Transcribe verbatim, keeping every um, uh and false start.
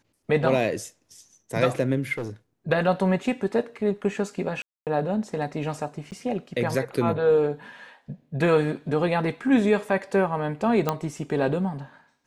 Mais dans, Voilà, c- ça reste dans, la même chose. ben, dans ton métier, peut-être quelque chose qui va changer la donne, c'est l'intelligence artificielle qui permettra Exactement. de, de, de regarder plusieurs facteurs en même temps et d'anticiper la demande.